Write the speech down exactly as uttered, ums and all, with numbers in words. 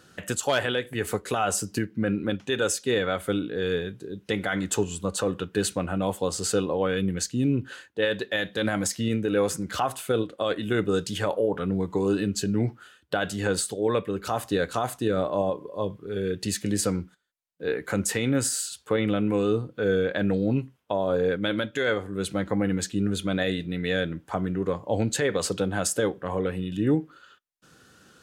Det tror jeg heller ikke, vi har forklaret så dybt, men, men det der sker i hvert fald øh, dengang i to tusind og tolv, da Desmond han offrede sig selv over ind i maskinen, det er, at den her maskine, det laver sådan en kraftfelt, og i løbet af de her år, der nu er gået indtil nu, der er de her stråler blevet kraftigere og kraftigere, og, og øh, de skal ligesom øh, containes på en eller anden måde øh, af nogen, og øh, man, man dør i hvert fald, hvis man kommer ind i maskinen, hvis man er i den i mere end et par minutter, og hun taber så den her stav, der holder hende i live.